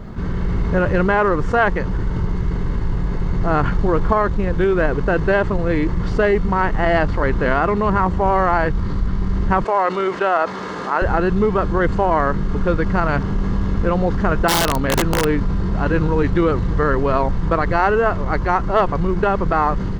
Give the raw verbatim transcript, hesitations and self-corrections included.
in a, in a matter of a second, uh, where a car can't do that. But that definitely saved my ass right there. I don't know how far I how far I moved up. I, I didn't move up very far because it kind of it almost kind of died on me. I didn't really I didn't really do it very well, but I got it up. I got up. I moved up about